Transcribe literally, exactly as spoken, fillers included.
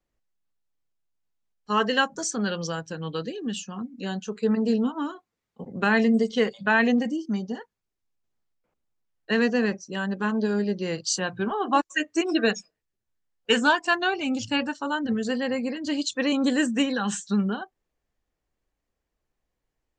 Tadilatta sanırım zaten o da, değil mi şu an? Yani çok emin değilim ama Berlin'deki Berlin'de değil miydi? Evet, evet, yani ben de öyle diye şey yapıyorum ama bahsettiğim gibi e zaten öyle İngiltere'de falan da müzelere girince hiçbiri İngiliz değil aslında.